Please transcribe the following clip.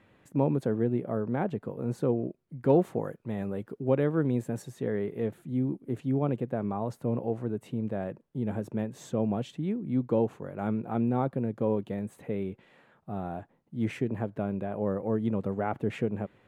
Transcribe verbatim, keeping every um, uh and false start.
moments are really are magical. And so go for it, man. Like whatever means necessary. If you if you want to get that milestone over the team that, you know, has meant so much to you, you go for it. I'm I'm not going to go against, hey, uh, you shouldn't have done that, or or you know, the Raptors shouldn't have.